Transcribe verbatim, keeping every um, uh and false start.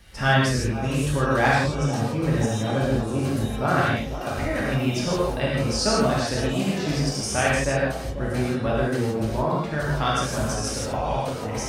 Times that we lean toward rationalism and humanism rather than believing in the divine, apparently needs hope, and needs so much that he even chooses to sidestep reviewing whether there will be long-term consequences to all the things